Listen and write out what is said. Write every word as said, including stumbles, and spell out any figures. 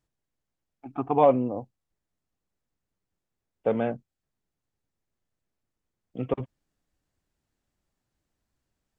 انت طبعا. تمام. انت